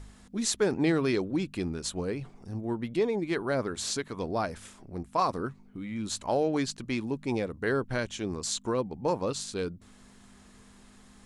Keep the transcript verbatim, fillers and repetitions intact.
We spent nearly a week in this way, and were beginning to get rather sick of the life when Father, who used always to be looking at a bare patch in the scrub above us, said,